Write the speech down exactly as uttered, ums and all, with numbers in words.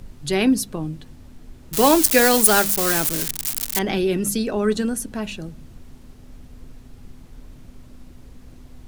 James Bond. Bond girls are forever. An A M C original special.